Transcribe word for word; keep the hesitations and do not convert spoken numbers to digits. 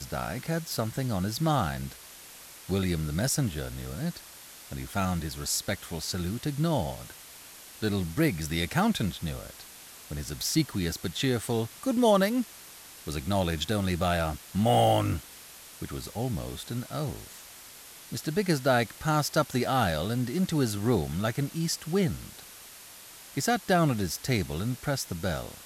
Dyke had something on his mind. William the messenger knew it, and he found his respectful salute ignored. Little Briggs the accountant knew it, when his obsequious but cheerful "Good morning" was acknowledged only by a "Morn," which was almost an oath. Mister Bickersdyke passed up the aisle and into his room like an east wind. He sat down at his table and pressed the bell.